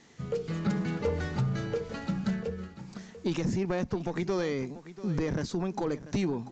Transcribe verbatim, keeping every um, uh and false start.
Y que sirva esto un poquito de, de resumen colectivo